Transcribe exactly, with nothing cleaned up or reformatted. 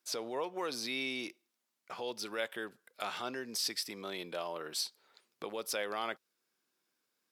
So World War Z holds the record one hundred sixty million dollars. But what's ironic,